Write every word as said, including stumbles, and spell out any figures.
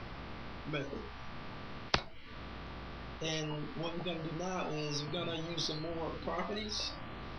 method. And what we're gonna do now is we're gonna use some more properties